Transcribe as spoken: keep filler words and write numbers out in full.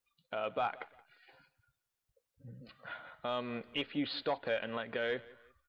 uh, back. Um, if you stop it and let go,